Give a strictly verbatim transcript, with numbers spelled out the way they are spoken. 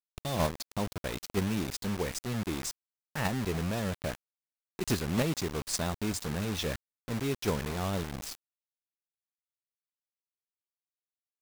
plants cultivated in the East and West Indies, and in America. It is a native of southeastern Asia and the adjoining islands.